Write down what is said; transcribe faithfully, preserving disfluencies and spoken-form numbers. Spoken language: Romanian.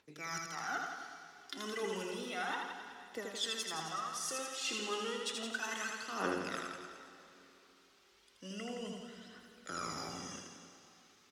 Gata. În România te așezi la masă și mănânci mâncarea caldă. Nu uh,